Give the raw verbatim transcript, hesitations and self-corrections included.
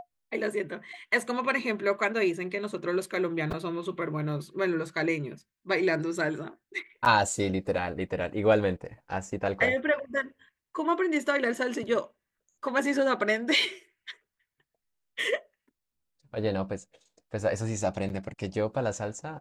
Ay, lo siento. Es como, por ejemplo, cuando dicen que nosotros los colombianos somos súper buenos, bueno, los caleños, bailando salsa. Ah, sí, literal, literal. Igualmente, así tal A mí cual. me preguntan, ¿cómo aprendiste a bailar salsa? Y yo, ¿cómo así eso se aprende? Oye, no, pues, pues eso sí se aprende, porque yo para la salsa